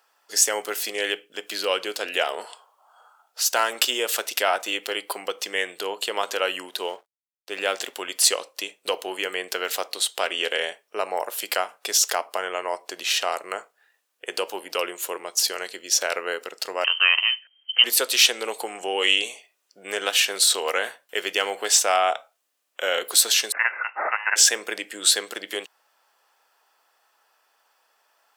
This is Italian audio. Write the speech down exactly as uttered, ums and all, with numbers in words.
che stiamo per finire l'episodio, tagliamo. Stanchi e affaticati per il combattimento, chiamate l'aiuto degli altri poliziotti, dopo ovviamente aver fatto sparire la morfica che scappa nella notte di Sharn, e dopo vi do l'informazione che vi serve per trovare. I poliziotti scendono con voi nell'ascensore e vediamo questa eh, questo ascensore sempre di più, sempre di più.